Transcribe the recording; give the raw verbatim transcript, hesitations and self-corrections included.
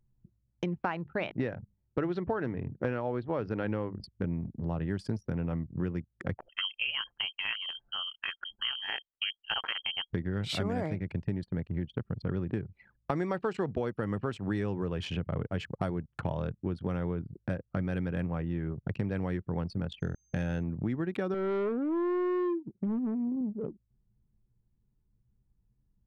in fine print. Yeah. But it was important to me, and it always was. And I know it's been a lot of years since then, and I'm really I figure. Sure. I mean, I think it continues to make a huge difference. I really do. I mean, my first real boyfriend, my first real relationship, I would I, sh I would call it, was when I was at, I met him at N Y U. I came to N Y U for one semester, and we were together